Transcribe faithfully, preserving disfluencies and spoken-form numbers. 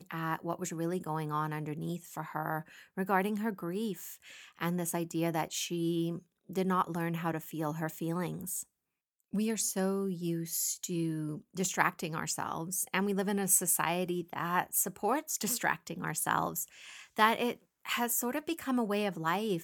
at what was really going on underneath for her regarding her grief and this idea that she did not learn how to feel her feelings. We are so used to distracting ourselves, and we live in a society that supports distracting ourselves, that it has sort of become a way of life